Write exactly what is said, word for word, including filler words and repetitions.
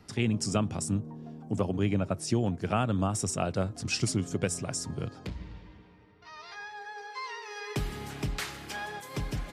Training zusammenpassen und warum Regeneration gerade im Mastersalter zum Schlüssel für Bestleistung wird.